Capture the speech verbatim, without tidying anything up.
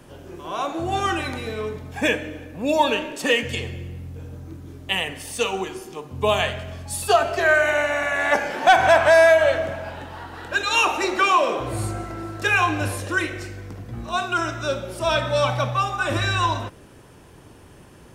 I'm warning you. Warning taken. And so is the bike. Sucker! And off he goes! Down the street, under the sidewalk, above the hill.